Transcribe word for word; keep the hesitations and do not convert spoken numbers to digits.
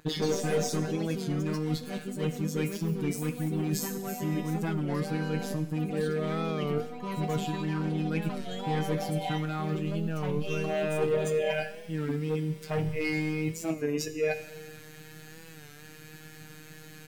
Says something like he knows, like he's like something, like he leaves, he went down more, so like something there, uh, combustion reunion, like he has like some terminology he knows, like, yeah, yeah, yeah, you know what I mean, type eight, something, he said, yeah.